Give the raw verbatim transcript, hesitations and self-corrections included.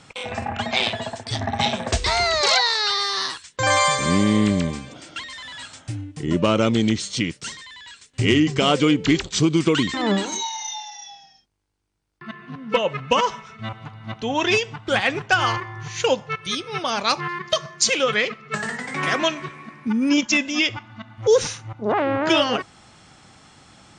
এবার আমি নিশ্চিত এই কাজ ওই বিচ্ছু দুটোরই। বাবা, তোর এই প্ল্যানটা সত্যি মারাত্মক ছিল রে। কেমন নিচে দিয়ে উফ গড